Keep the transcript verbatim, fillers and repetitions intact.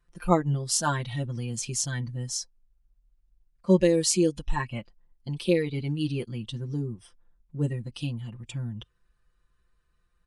The cardinal sighed heavily as he signed this. Colbert sealed the packet and carried it immediately to the Louvre, whither the king had returned.